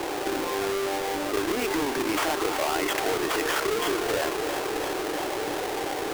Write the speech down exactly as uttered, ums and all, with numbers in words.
The vehicle to be sacrificed for this exclusive death